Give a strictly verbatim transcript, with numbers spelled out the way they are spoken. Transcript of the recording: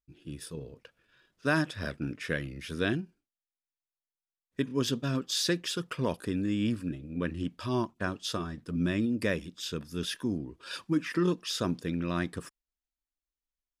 he thought. That hadn't changed then. It was about six o'clock in the evening when he parked outside the main gates of the school, which looked something like a